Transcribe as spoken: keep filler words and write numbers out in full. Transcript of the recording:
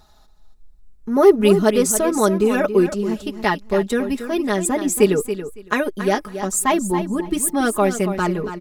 মই বৃহদেশ্বৰ মন্দিৰৰ ঐতিহাসিক তাৎপৰ্য্যৰ বিষয়ে নাজানিছিলো আৰু ইয়াক সঁচাই বহুত বিস্ময়কৰ যেন পালোঁ।